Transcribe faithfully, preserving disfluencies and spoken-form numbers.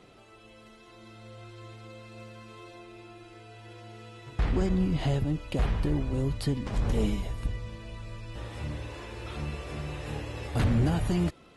When you haven't got the will to live, but nothing